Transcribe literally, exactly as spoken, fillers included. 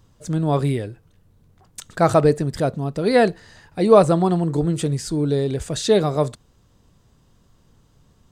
עצמנו אריאל. ככה בעצם התחילה תנועת אריאל. היו אז המון המון גורמים שניסו לפשר, הרב